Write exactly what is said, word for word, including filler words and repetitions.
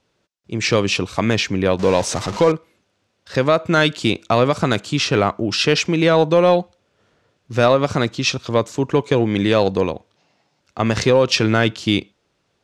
עם שווי של חמישה מיליארד דולר סך הכל. חברת נייקי, הרווח הנקי שלה הוא שישה מיליארד דולר, והרווח הנקי של חברת פוטלוקר הוא מיליארד דולר. המחירות של נייקי